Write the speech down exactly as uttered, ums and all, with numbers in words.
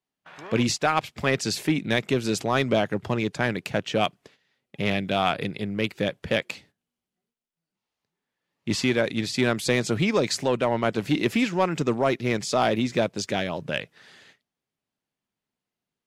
But he stops, plants his feet, and that gives this linebacker plenty of time to catch up and uh, and, and make that pick. You see that? You see what I'm saying? So he like slowed down momentum. If, he, if he's running to the right hand side, he's got this guy all day.